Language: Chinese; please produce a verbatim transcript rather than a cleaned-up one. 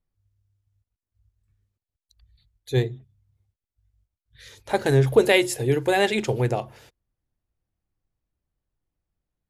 对，它可能是混在一起的，就是不单单是一种味道。